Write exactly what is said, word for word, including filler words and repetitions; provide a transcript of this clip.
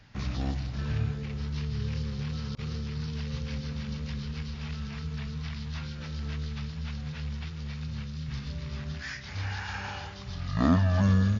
Lalu